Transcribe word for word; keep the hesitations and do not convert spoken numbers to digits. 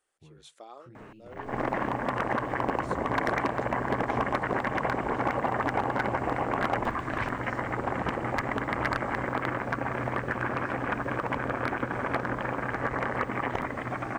She was found